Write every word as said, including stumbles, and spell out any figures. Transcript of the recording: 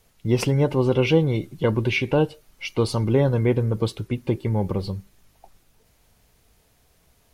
Если нет возражений, я буду считать, что Ассамблея намерена поступить таким образом.